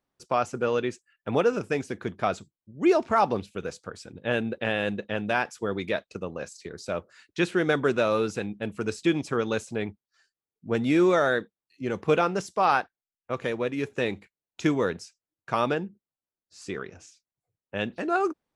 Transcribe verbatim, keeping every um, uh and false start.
possibilities and what are the things that could cause real problems for this person, and and and that's where we get to the list here. So just remember those, and and for the students who are listening, when you are you know put on the spot, okay, what do you think? Two words: common, serious. And and I'll